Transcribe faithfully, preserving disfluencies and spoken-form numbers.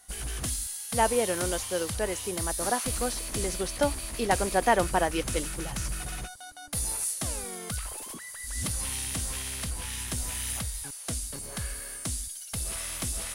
La vieron unos productores cinematográficos, les gustó y la contrataron para diez películas.